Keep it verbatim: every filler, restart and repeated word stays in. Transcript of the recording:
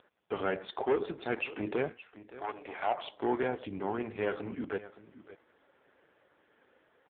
Bereits kurze Zeit später wurden die Habsburger die neuen Herren über